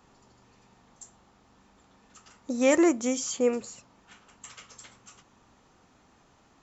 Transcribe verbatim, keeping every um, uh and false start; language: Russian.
elli di симс